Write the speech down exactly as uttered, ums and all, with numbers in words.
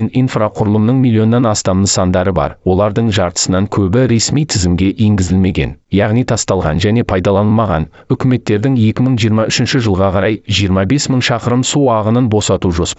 Инфрақұрылымның миллионнан астам нысандары бар. Олардың жартысынан көбі ресми тізімге енгізілмеген, яғни тасталған және пайдаланылмаған. Үкіметтердің екі мың жиырма үшінші жылға қарай жиырма бес мың шақырым су ағынын босату жоспарланған.